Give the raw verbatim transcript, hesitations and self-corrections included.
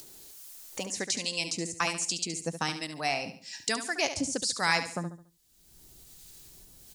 Thanks for tuning in to I Institute's The Feynman Way. Don't forget to subscribe for